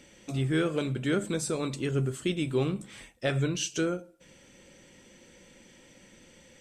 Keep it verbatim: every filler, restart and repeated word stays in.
die höheren Bedürfnisse und ihre Befriedigung erwünschte